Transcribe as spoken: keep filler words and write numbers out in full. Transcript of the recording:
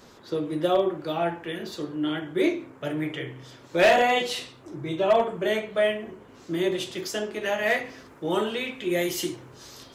So without guard train should not be permitted. Whereas without brake band में restriction किधर है? Only T I C.